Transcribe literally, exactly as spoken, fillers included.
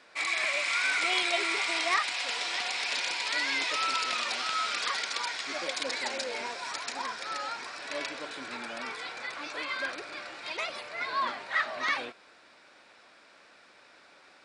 Where's your bottom hanging out?